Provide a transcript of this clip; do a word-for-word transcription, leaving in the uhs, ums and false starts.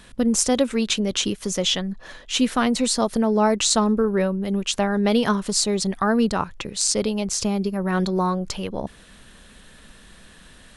But instead of reaching the chief physician, she finds herself in a large somber room in which there are many officers and army doctors sitting and standing around a long table.